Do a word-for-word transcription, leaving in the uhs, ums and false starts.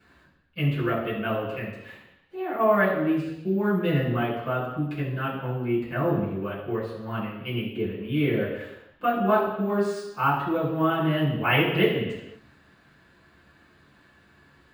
interrupted Mellowkent. There are at least four men in my club who can not only tell me what horse won in any given year, but what horse ought to have won and why it didn't.